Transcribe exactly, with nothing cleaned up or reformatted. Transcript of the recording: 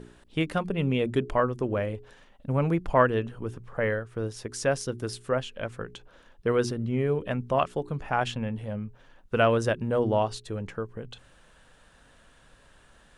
He accompanied me a good part of the way, and when we parted with a prayer for the success of this fresh effort, there was a new and thoughtful compassion in him that I was at no loss to interpret.